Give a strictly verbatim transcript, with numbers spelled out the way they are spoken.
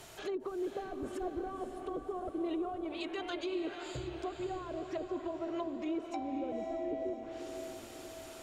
Цей комітет забрав сто сорок мільйонів, і ти тоді їх попіаришся, що повернув двісті мільйонів.